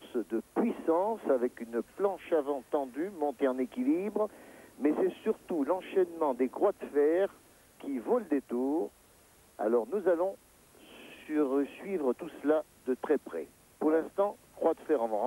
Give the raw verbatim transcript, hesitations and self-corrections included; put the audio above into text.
de puissance avec une planche avant tendue, montée en équilibre, mais c'est surtout l'enchaînement des croix de fer qui vaut le détour. Alors nous allons sur, suivre tout cela de très près. Pour l'instant, croix de fer en